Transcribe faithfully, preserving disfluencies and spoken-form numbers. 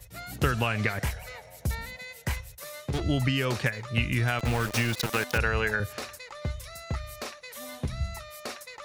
third line guy. We'll be okay. You, you have more juice, as I said earlier.